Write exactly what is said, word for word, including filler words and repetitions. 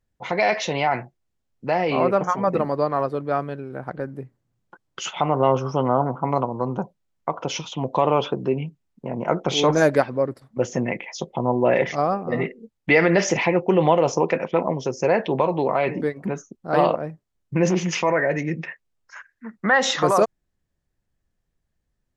وحاجة اكشن يعني. ده اه ده هيكسر محمد الدنيا. رمضان على طول بيعمل الحاجات دي. سبحان الله، بشوف ان انا محمد رمضان ده اكتر شخص مكرر في الدنيا، يعني اكتر شخص وناجح برضه. بس ناجح. سبحان الله يا اخي. اه اه. يعني بيعمل نفس الحاجة كل مرة سواء كان افلام او مسلسلات، وبرضه عادي وبينجح. الناس ايوه اه ايوه. الناس بتتفرج عادي جدا. ماشي بس هو خلاص.